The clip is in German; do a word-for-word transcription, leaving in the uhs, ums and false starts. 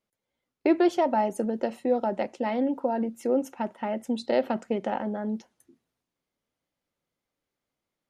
Üblicherweise wird der Führer der kleinen Koalitionspartei zum Stellvertreter ernannt.